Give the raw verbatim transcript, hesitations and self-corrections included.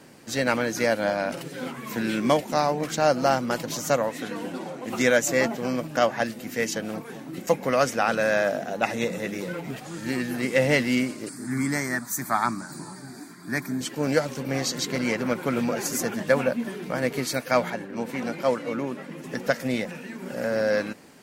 جينا عملنا زيارة في الموقع وإن شاء الله ما تمشي نسرعوا في الدراسات ونلقاو حل كيفاش إنه يفكوا العزلة على الأحياء هذه لأهالي الولاية بصفة عامة. لكن شكون يحدثوا ماهيش إشكالية، هذوما كل مؤسسات الدولة وإحنا كيفاش نلقاو حل مفيد، نلقاو الحلول التقنية.